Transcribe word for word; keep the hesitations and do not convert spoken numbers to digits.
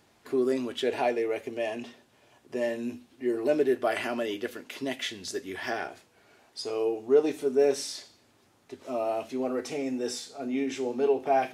cooling, which I'd highly recommend, then you're limited by how many different connections that you have. So really for this, uh, if you want to retain this unusual middle pack